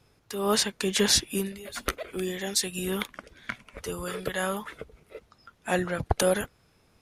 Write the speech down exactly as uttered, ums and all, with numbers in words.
Todos aquellos indios hubieran seguido de buen grado al raptor